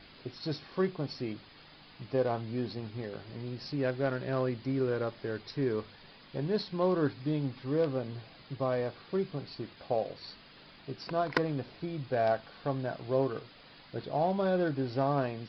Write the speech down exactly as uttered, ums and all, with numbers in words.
It's just frequency that I'm using here. And you see I've got an L E D lit up there too. And this motor is being driven by a frequency pulse. It's not getting the feedback from that rotor, which all my other designs